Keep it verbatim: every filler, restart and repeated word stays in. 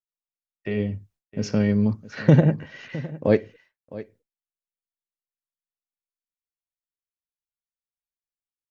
Sí, eso mismo. Eso mismo. Hoy, Hoy,